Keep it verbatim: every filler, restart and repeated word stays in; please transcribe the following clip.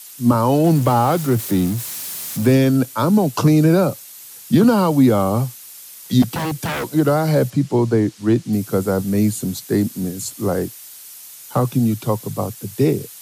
my own biography, then I'm going to clean it up. You know how we are. You can't talk. You know, I had people, they written me because I've made some statements like, how can you talk about the dead?